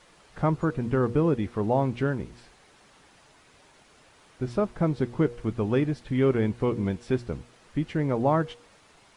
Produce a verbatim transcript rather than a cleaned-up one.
Comfort and durability for long journeys. The S U V comes equipped with the latest Toyota infotainment system, featuring a large